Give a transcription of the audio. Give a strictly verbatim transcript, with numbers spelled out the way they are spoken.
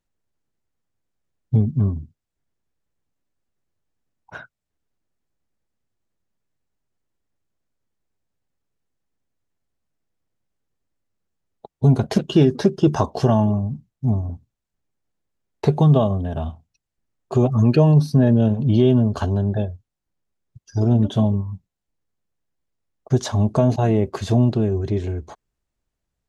음, 음. 그러니까 특히, 특히 바쿠랑, 어, 태권도 하는 애라. 그 안경 쓴 애는 이해는 갔는데, 둘은 좀 그 잠깐 사이에 그 정도의 의리를